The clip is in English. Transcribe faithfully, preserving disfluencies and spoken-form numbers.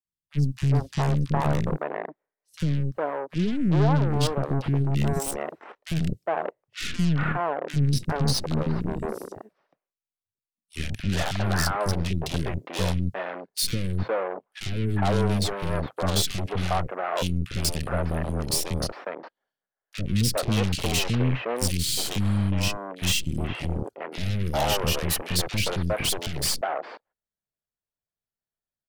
That's far the winner. So, yeah, I know that we should be doing this, but how are we supposed to be doing this? Yeah, yeah, and the how is a big deal. And so, how are we doing this? Well, we just talked about being present and those things. But miscommunication is a huge issue in all relationships, especially with your spouse.